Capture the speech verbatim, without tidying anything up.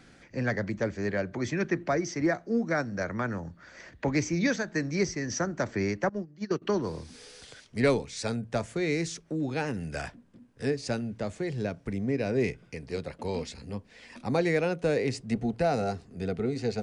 en la capital federal, porque si no este país sería Uganda, hermano. Porque si Dios atendiese en Santa Fe, estamos hundidos todos. Mirá vos, Santa Fe es Uganda. ¿eh? Santa Fe es la primera D, entre otras cosas, ¿no? Amalia Granata es diputada de la provincia de Santa Fe.